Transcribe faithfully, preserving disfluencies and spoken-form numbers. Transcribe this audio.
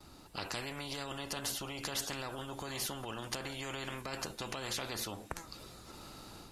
Akademia honetan zuri ikasten lagunduko dizun boluntariororen bat topa dezakezu.